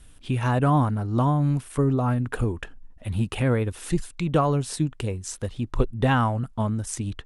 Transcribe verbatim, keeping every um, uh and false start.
He had on a long fur-lined coat, and he carried a fifty dollar suitcase that he put down on the seat